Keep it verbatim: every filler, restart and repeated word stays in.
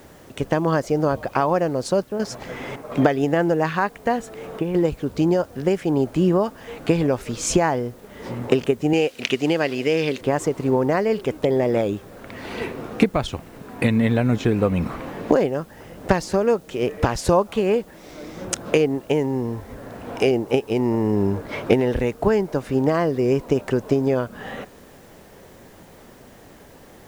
que estamos haciendo ahora nosotros, validando las actas, que es el escrutinio definitivo, que es el oficial, el que tiene, el que tiene validez, el que hace tribunal, el que está en la ley. ¿Qué pasó en, en la noche del domingo? Bueno, pasó lo que pasó que en, en, en, en, en el recuento final de este escrutinio